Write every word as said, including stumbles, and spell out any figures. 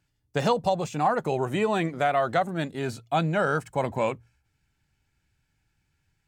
The Hill published an article revealing that our government is unnerved, quote unquote,